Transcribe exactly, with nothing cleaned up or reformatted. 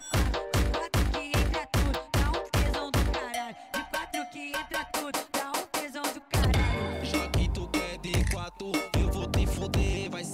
quatro que entra tudo, dá um tesão do caralho. De quatro que entra tudo, dá um tesão do caralho. Já que tu quer de quatro, eu vou te foder, vai ser